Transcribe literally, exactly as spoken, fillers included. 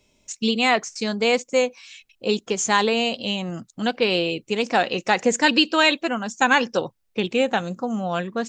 línea de acción de este, el que sale en uno que tiene el, el que es calvito él, pero no es tan alto, que él tiene también como algo